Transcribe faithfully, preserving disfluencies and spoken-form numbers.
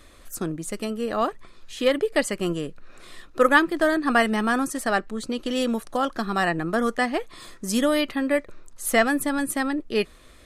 सुन भी सकेंगे और शेयर भी कर सकेंगे। प्रोग्राम के दौरान हमारे मेहमानों से सवाल पूछने के लिए मुफ्त कॉल का हमारा नंबर होता है zero eight hundred seven seven seven eight